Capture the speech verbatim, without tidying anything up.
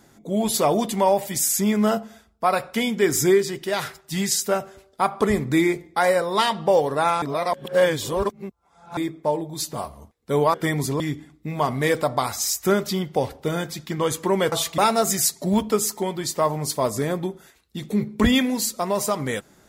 Curso, a última oficina para quem deseja, que é artista, aprender a elaborar e Paulo Gustavo. Então, temos ali uma meta bastante importante que nós prometemos que lá nas escutas, quando estávamos fazendo, e cumprimos a nossa meta.